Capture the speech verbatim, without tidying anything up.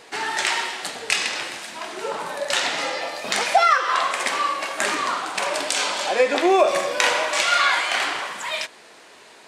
Allez, debout!